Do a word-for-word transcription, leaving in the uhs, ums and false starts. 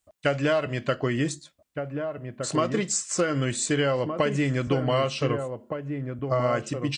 А для армии такой есть? А для армии такой Смотрите есть? сцену из сериала Смотрите «Падение дома Ашеров». А, типичный